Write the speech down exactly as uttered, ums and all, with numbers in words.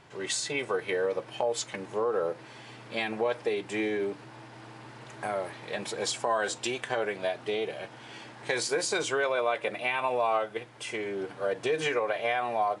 receiver here, the pulse converter, and what they do uh, in, as far as decoding that data. Because this is really like an analog to, or a digital to analog